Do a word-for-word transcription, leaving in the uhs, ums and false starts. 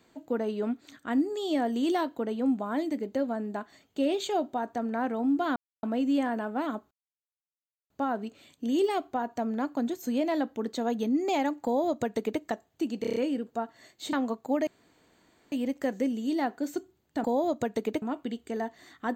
கூடையும் அந்நிய லீலா கூடையும் வாழ்ந்துக்கிட்டு வந்தான். கேஷவ் பார்த்தோம்னா ரொம்ப அமைதியானவன், அப்பாவி. லீலா பார்த்தோம்னா கொஞ்சம் சுயநல பிடிச்சவ, எந்நேரம் கோவப்பட்டுக்கிட்டு கத்திக்கிட்டே இருப்பா. அவங்க கூட இருக்கிறது லீலாக்கு சுத்த கோவப்பட்டுக்கிட்டு பிடிக்கல. அது